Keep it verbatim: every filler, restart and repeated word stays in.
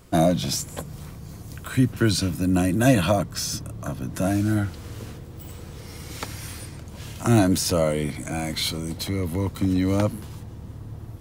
Uh, just creepers of the night, nighthawks of a diner. I'm sorry, actually, to have woken you up.